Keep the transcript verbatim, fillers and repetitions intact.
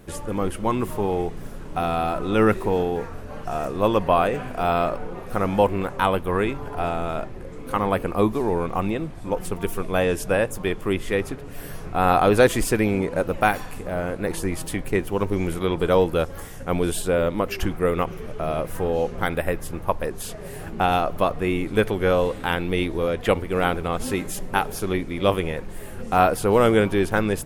It's the most wonderful, uh, lyrical uh, lullaby, uh, kind of modern allegory, uh, kind of like an ogre or an onion. Lots of different layers there to be appreciated. Uh, I was actually sitting at the back uh, next to these two kids. One of whom was a little bit older and was uh, much too grown up uh, for panda heads and puppets. Uh, but the little girl and me were jumping around in our seats, absolutely loving it. Uh, so what I'm going to do is hand this